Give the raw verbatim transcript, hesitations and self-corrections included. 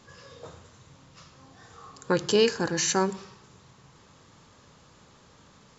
окей хорошо